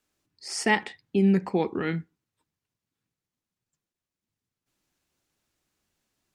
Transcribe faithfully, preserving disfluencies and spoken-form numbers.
Sat in the courtroom.